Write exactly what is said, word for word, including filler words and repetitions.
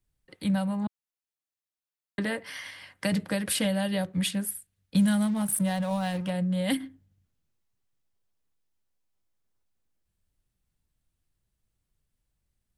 İnanılmaz böyle garip garip şeyler yapmışız. İnanamazsın yani o ergenliğe.